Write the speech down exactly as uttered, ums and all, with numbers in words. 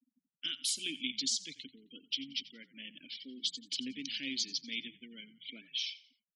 Absolutely despicable that gingerbread men are forced into living houses made of their own flesh.